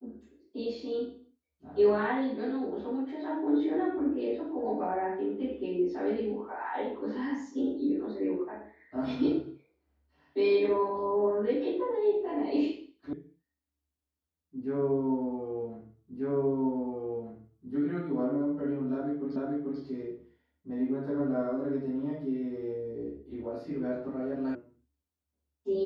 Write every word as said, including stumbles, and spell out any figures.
Sí, sí. Ah, Igual yo no uso mucho esas funciones porque eso es como para gente que sabe dibujar y cosas así, y yo no sé dibujar. ah, Pero de que están ahí, están ahí. yo, yo, yo creo que igual me compraría un lápiz porque me di cuenta con la otra que tenía que igual sirve harto rayar la...